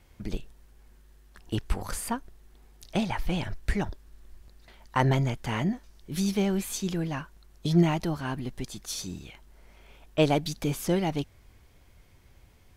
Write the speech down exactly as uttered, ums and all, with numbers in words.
blé. Et pour ça, elle avait un plan. À Manhattan vivait aussi Lola, une adorable petite fille. Elle habitait seule avec